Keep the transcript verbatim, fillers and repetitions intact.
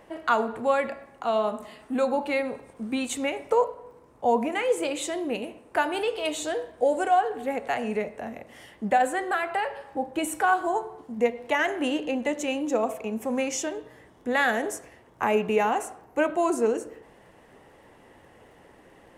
Outward लोगों के बीच में, तो ऑर्गेनाइजेशन में कम्युनिकेशन ओवरऑल रहता ही रहता है। डजंट मैटर वो किसका हो, there can be interchange of information, plans, ideas, proposals